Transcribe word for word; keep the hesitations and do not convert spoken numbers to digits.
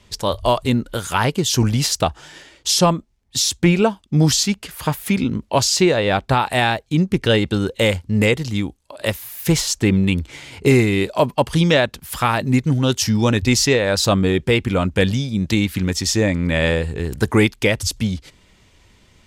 og en række solister, som spiller musik fra film og serier, der er indbegrebet af natteliv, af feststemning, øh, og, og primært fra nitten tyverne. Det er serier som øh, Babylon Berlin, det er filmatiseringen af øh, The Great Gatsby.